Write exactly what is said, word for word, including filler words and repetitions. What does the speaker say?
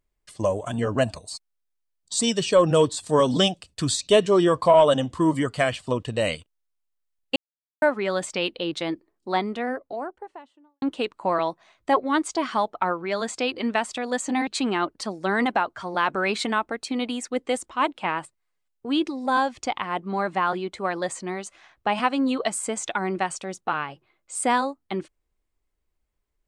flow on your rentals. See the show notes for a link to schedule your call and improve your cash flow today. If you're a real estate agent, lender, or professional in Cape Coral that wants to help our real estate investor listener reaching out to learn about collaboration opportunities with this podcast, we'd love to add more value to our listeners by having you assist our investors buy, sell, and